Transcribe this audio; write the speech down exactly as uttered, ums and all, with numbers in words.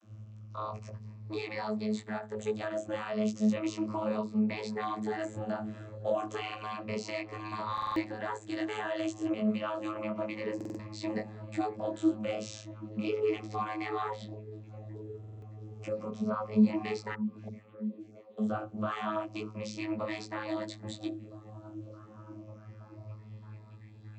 altı. İyi biraz geniş bıraktım çünkü arasına yerleştireceğim, işim kolay olsun. beş ile altı arasında ortaya mı, beşe yakın mı, a'ya rastgele de yerleştirmeyelim, biraz yorum yapabiliriz. Şimdi kök otuz beş, bir birim sonra ne var? Kök otuz altı, yirmi beşten uzak bayağı gitmiş, yirmi beşten yola çıkmış gibi.